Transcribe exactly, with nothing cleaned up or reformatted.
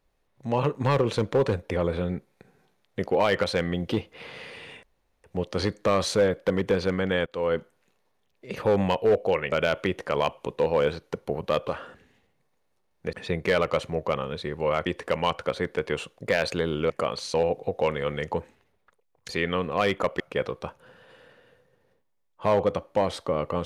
mahdollisen potentiaalisen niin kuin aikaisemminkin, mutta sitten taas se, että miten se menee toi homma oko, niin käydään pitkä lappu tuohon ja sitten puhutaan, että siinä kelkas mukana, niin siinä voi olla pitkä matka sitten, että jos Gaslylle lyö kanssa oko, niin on niin kuin, siinä on aika pitkä tota, haukata paskaa kanssa